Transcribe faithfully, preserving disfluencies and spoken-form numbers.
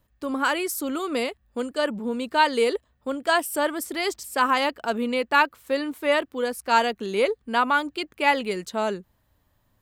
तुम्हारी सुलुमे हुनकर भूमिका लेल हुनका सर्वश्रेष्ठ सहायक अभिनेताक फिल्मफेयर पुरस्कारक लेल नामांकित कयल गेल छल।